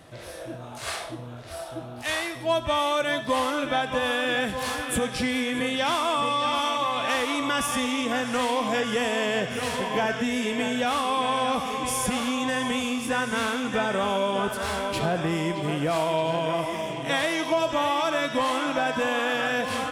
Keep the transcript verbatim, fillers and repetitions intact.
ای غبار گلبده تو کیمیا، ای مسیح نوحه قدیمیا، سینه میزنن برات کلیمیا. ای غبار گلبده